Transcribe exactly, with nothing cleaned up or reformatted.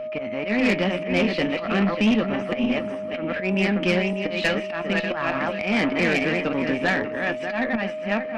Area destination for unbeatable savings, from premium gifts to show-stopping flowers and irresistible desserts. Start by